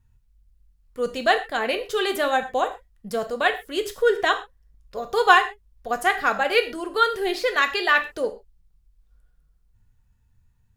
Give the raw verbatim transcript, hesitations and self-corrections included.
প্রতিবার কারেন্ট চলে যাওয়ার পর যতবার ফ্রিজ খুলতাম, ততবার পচা খাবারের দুর্গন্ধ এসে নাকে লাগতো।